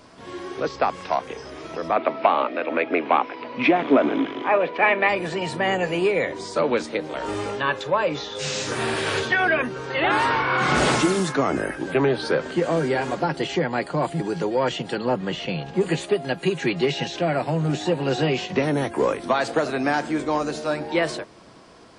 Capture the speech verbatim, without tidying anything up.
Let's stop talking. We're about to bond. That'll make me vomit. Jack Lemmon. I was Time Magazine's Man of the Year. So was Hitler. Not twice. Shoot him! James Garner. Give me a sip. Yeah, oh, yeah, I'm about to share my coffee with the Washington Love Machine. You could spit in a Petri dish and start a whole new civilization. Dan Aykroyd. Vice President Matthews going to this thing? Yes, sir.